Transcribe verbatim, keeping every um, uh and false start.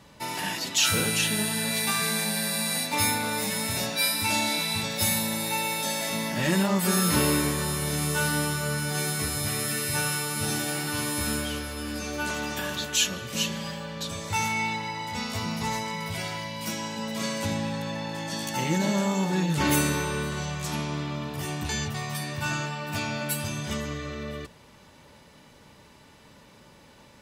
的车程，and all the news as a trudged in all the